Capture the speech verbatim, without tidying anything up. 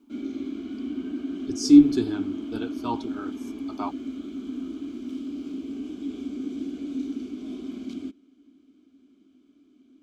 It seemed to him that it fell to earth about